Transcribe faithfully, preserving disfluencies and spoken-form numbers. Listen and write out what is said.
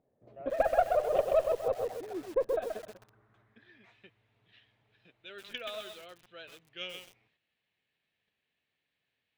They were two dollars arm friend. Let's go.